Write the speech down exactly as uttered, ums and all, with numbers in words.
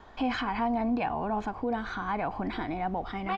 โอเคค่ะถ้างั้นเดี๋ยวรอสักครู่นะคะเดี๋ยวค้นหาในระบบให้นะ